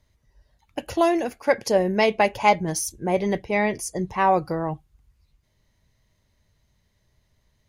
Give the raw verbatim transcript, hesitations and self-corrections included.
A clone of Krypto made by Cadmus made an appearance in Power Girl.